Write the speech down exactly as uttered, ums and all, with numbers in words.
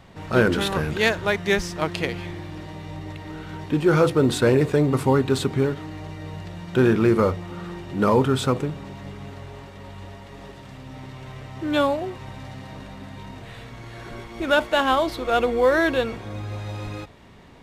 I understand. Yeah, like this. Okay. Did your husband say anything before he disappeared? Did he leave a note or something? No. He left the house without a word and